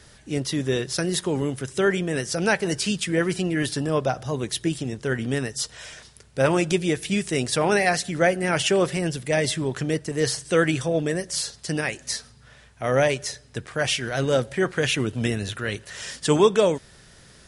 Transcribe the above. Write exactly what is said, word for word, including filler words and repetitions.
into the Sunday school room for thirty minutes. I'm not going to teach you everything there is to know about public speaking in thirty minutes, but I want to give you a few things. So I want to ask you right now, a show of hands of guys who will commit to this thirty whole minutes tonight. All right, the pressure. I love peer pressure with men is great. So we'll go.